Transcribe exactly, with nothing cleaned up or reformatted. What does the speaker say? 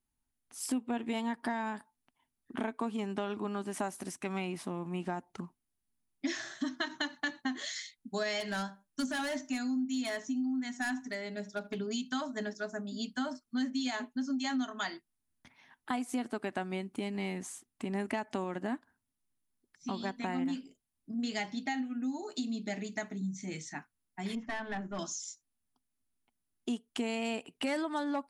Súper bien acá recogiendo algunos desastres que me hizo mi gato. Bueno, tú sabes que un día sin un desastre de nuestros peluditos, de nuestros amiguitos, no es día, no es un día normal. Ay, cierto que también tienes, tienes gato, ¿verdad? O Sí, gata tengo era. mi, mi gatita Lulú y mi perrita Princesa. Ahí están las dos. ¿Y qué, qué es lo más loco